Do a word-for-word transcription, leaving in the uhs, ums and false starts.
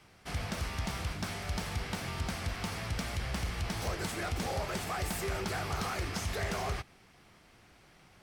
Und es wird Probe, ich weiß hier im Geheim stehen und